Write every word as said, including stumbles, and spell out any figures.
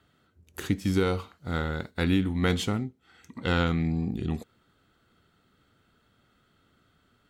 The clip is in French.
kritiseurs euh, à Lille ou Mention. Euh, et donc